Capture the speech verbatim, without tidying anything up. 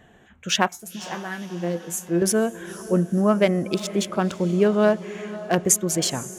Du schaffst es nicht alleine, die Welt ist böse und nur wenn ich dich kontrolliere, äh, bist du sicher.